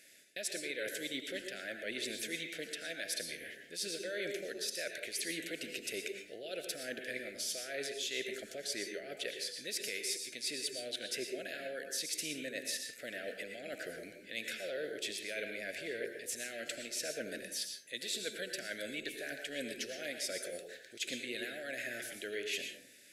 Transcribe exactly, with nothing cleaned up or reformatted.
Estimate our three D print time by using the three D print time estimator. This is a very important step because three D printing can take a lot of time depending on the size, shape, and complexity of your objects. In this case, you can see this model is going to take one hour and sixteen minutes to print out in monochrome, and in color, which is the item we have here, it's an hour and twenty-seven minutes. In addition to the print time, you'll need to factor in the drying cycle, which can be an hour and a half in duration.